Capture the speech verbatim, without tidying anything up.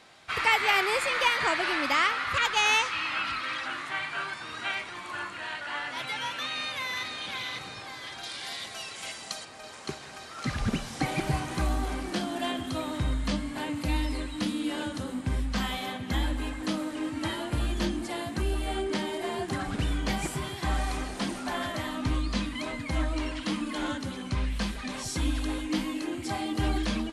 까지 하는 신기한 거북입니다. 사계.